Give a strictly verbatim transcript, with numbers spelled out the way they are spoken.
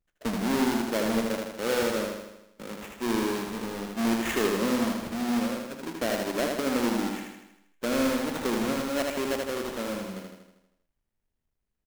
hambúrguer, galinha para fora, meio chorando, assim, é complicado. Dá pena o lixo. Então, não sei, não achei da solução ainda.